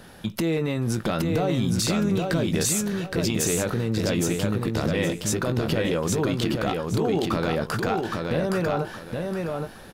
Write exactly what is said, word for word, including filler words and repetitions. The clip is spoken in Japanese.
未定年図鑑だいじゅうにかいです。人生ひゃくねん時代を生き抜くため、セカンドキャリアをどう生きるか、どう輝くか、悩めるあな